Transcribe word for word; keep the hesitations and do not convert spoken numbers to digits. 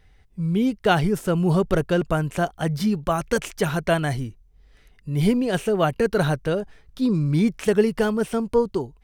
मी काही समूह प्रकल्पांचा अजिबातच चाहता नाही. नेहमी असं वाटत राहतं की मीच सगळी कामं संपवतो.